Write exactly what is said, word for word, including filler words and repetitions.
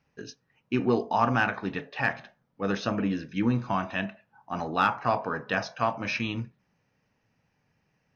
is it will automatically detect whether somebody is viewing content on a laptop or a desktop machine